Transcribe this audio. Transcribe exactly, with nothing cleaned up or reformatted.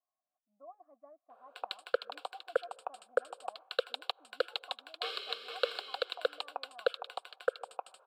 दोन हजार सहाच्या विश्वचषक स्पर्धेनंतर मी टीव्हीवर पाहिलेला सगळ्यात भारी सामना आहे हा.